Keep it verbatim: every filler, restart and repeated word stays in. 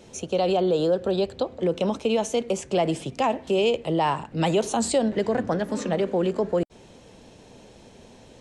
siquiera habían leído el proyecto. Lo que hemos querido hacer es clarificar que la mayor sanción le corresponde al funcionario público por